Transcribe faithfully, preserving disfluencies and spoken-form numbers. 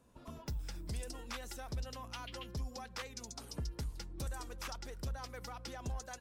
Me and Nook, me and Sam, me no know I don't do what they do. But I'm a trap it, but I'm a rap, I'm more than